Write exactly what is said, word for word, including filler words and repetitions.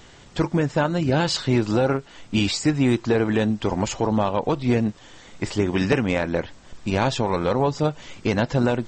Türkmenistanda ýaş gyzlar işsiz ýigitler bilen durmuş gurmagy o diýen isleg bildirmeýärler. Ýaş oğlanlar bolsa, enatalar